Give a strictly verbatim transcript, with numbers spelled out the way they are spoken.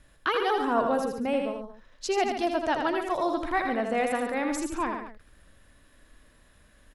I know how it was with Mabel. She had to give up that wonderful old apartment of theirs on Gramercy Park.